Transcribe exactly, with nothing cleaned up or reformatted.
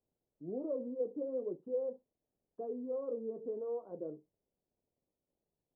wuro wi'eteengo Cees Kayoor wi'eteenoo Adan